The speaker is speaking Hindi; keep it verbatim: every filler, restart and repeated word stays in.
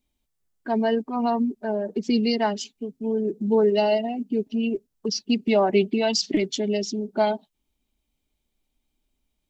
कमल को हम अ, इसीलिए राष्ट्र फूल बोल रहे हैं क्योंकि उसकी प्योरिटी और स्पिरिचुअलिज्म का